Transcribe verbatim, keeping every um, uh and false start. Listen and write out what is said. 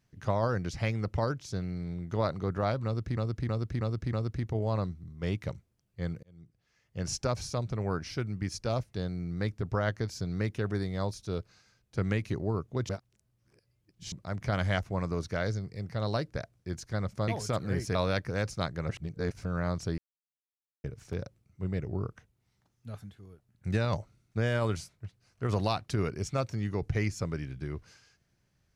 car and just hang the parts and go out and go drive, and other people, other people, other people, other people, other people want to make them and, and and stuff something where it shouldn't be stuffed, and make the brackets and make everything else to to make it work. Which I'm kind of half one of those guys, and, and kind of like that. It's kind of fun. Oh, something and say, oh, that that's not gonna. They turn around and say, made it fit. We made it work. Nothing to it. No. Well, there's there's a lot to it. It's nothing you go pay somebody to do.